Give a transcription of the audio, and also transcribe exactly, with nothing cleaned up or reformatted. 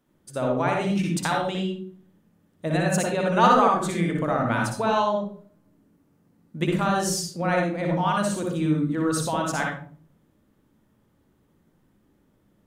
though. Why didn't you tell me? And then it's like you have another opportunity to put on a mask. Well, because when I am honest with you, your response